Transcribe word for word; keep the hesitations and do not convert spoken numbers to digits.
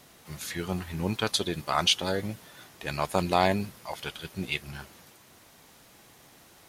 und führen hinunter zu den Bahnsteigen der Northern Line auf der dritten Ebene.